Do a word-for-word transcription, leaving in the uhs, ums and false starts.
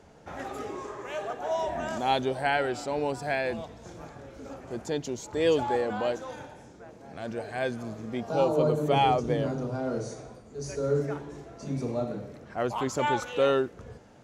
Nigel Harris almost had potential steals there, but Nigel has to be called for the foul there. Nigel Harris, his third, team's eleven. Harris picks up his third